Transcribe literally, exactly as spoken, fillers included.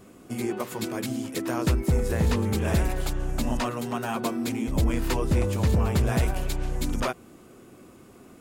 You back from Paris, a thousand things I know you like. Mama, no man, I'm a minute away for it, your mind like.